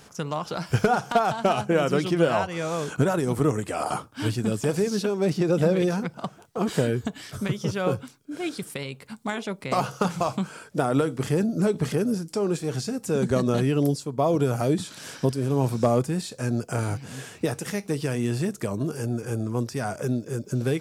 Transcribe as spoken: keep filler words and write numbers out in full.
te lachen. Ja, dankjewel. Radio, radio Veronica. Weet je dat? Ja, vind je zo'n beetje dat ja, hebben, ja? Oké. Okay. Een beetje zo, een beetje fake, maar is oké. Okay. Ah, nou, leuk begin. Leuk begin. De toon is weer gezet, uh, Ganda. Hier in ons verbouwde huis, wat weer helemaal verbouwd is. En uh, ja, te gek dat jij hier zit, Gan. En, en, want ja, een, een, een week